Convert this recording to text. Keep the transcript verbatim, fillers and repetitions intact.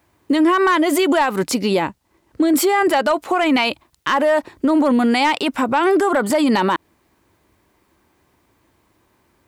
नोंहा मानो जेबो आब्रुथि गैया? मोनसे आनजादाव फरायनाय आरो नम्बर मोननाया एफाबां गोब्राब जायो नामा?